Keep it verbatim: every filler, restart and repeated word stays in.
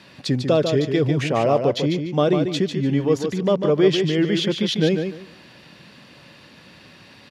ચિંતા છે કે હું શાળા પછી મારી ઈચ્છિત યુનિવર્સિટીમાં પ્રવેશ મેળવી શકીશ નહીં.